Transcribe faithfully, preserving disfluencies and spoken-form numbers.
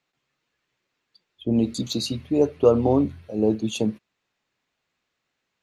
Son équipe se situe actuellement à la de championnat.